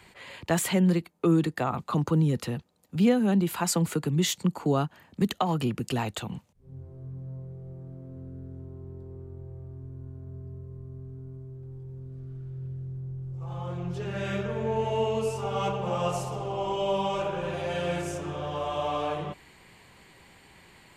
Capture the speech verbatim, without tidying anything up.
das Henrik Oedegaard komponierte. Wir hören die Fassung für gemischten Chor mit Orgelbegleitung.